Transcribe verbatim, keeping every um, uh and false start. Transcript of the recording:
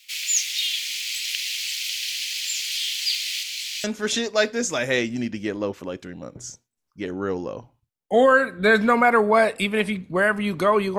And for shit like this, like, hey, you need to get low for like three months. Get real low. Or there's no matter what, even if you wherever you go, you